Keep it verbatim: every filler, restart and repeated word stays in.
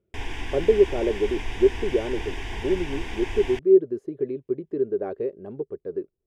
பண்டைய காலங்களில் எட்டு யானைகள் பூமியை எட்டு வெவ்வேறு திசைகளில் பிடித்திருந்ததாக நம்பப்பட்டது.